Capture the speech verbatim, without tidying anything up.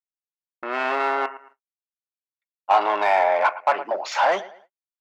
うーん。あのね、やっぱりもうさい